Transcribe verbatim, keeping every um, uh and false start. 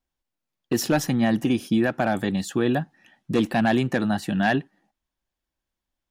Es la señal dirigida para Venezuela del canal internacional